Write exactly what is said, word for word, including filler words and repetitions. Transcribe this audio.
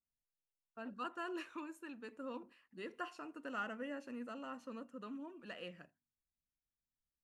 فالبطل وصل بيتهم، بيفتح شنطة العربية عشان يطلع شنط هدومهم، لقاها.